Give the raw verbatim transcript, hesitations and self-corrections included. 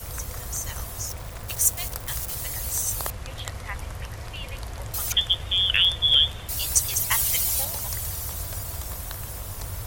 within themselves. Expect nothing but this. Patients having mixed feelings or functions. It is at the core of